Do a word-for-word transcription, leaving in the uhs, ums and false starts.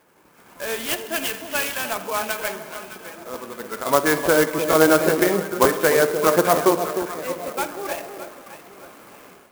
Jestem tutaj na Błana Bardzo dobrze. A macie jeszcze jakieś kolejne naszczepin? Bo jeszcze jest trochę czasu.